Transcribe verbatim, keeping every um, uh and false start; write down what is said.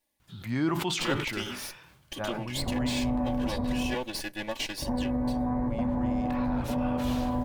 Beautiful scripture that we read. En plusieurs de ces démarches idiotes. We read half of.